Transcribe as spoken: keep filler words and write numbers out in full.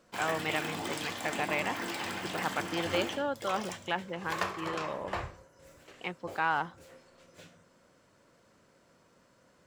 hago meramente nuestra carrera. Y pues a partir de eso, todas las clases han sido enfocadas